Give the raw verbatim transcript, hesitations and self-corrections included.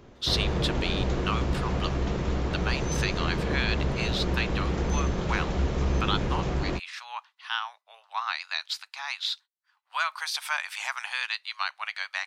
seem to be no problem. The main thing I've heard is they don't work well, but I'm not really sure how or why that's the case. Well, Christopher, if you haven't heard it, you might want to go back